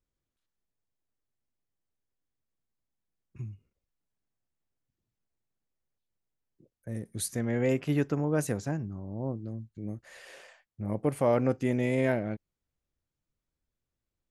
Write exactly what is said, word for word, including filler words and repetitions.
Eh, ¿usted me ve que yo tomo gaseosa? No, no, no. No, por favor, no tiene. ah,